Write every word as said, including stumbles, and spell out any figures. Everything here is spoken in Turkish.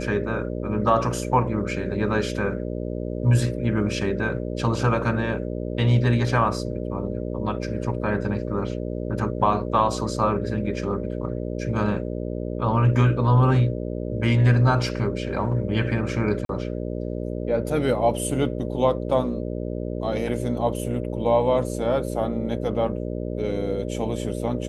şeyde böyle daha çok spor gibi bir şeyde ya da işte müzik gibi bir şeyde çalışarak hani en iyileri geçemezsin büyük ihtimalle. Onlar çünkü çok daha yetenekliler. Ve çok daha, daha asıl sahibi seni geçiyorlar büyük ihtimalle. Çünkü hani adamların, gö- adamların beyinlerinden çıkıyor bir şey, anladın mı? Yepyeni bir şey üretiyorlar. Ya tabii absolut bir kulaktan, ay herifin absolut kulağı varsa eğer, sen ne kadar e, çalışırsan